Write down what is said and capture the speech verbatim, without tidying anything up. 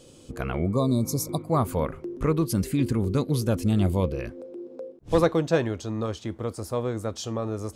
Kanału Goniec z Aquafor, producent filtrów do uzdatniania wody. Po zakończeniu czynności procesowych zatrzymany został